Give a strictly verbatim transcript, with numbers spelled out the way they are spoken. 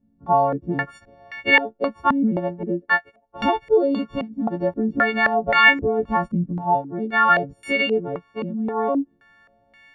politics. Yeah, it's funny that it is. Hopefully you can't tell the difference right now, but I'm broadcasting from home right now. I'm sitting in my sitting room.